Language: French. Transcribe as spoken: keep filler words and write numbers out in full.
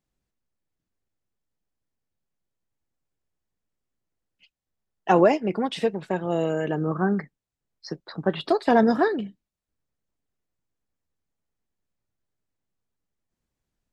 Ah ouais, mais comment tu fais pour faire euh, la meringue? Ça te prend pas du temps de faire la meringue?